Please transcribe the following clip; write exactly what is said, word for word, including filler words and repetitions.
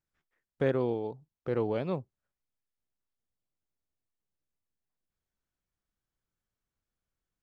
Pero, pero bueno,